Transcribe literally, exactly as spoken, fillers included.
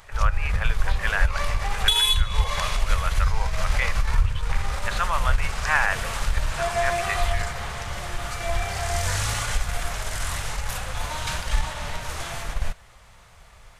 Se on niin älykäs eläinlaji, että se pystyy luomaan uudenlaista ruokaa keinotekoisesti. Ja samalla niin älykästä. Ja miten syy?